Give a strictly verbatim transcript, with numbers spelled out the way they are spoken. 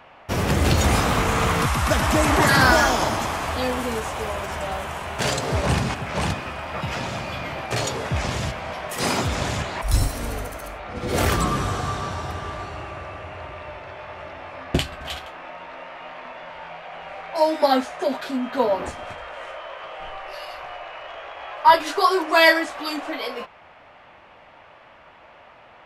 The game is ah. Everything's still as well. Oh my fucking god. I just got the rarest blueprint in the